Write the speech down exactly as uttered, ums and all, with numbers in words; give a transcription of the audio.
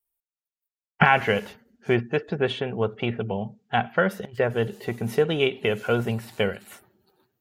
Adret, whose disposition was peaceable, at first endeavoured to conciliate the opposing spirits.